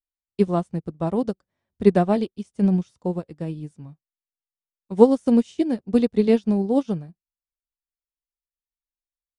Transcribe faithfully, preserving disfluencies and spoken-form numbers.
и властный подбородок придавали истинно мужского эгоизма. Волосы мужчины были прилежно уложены,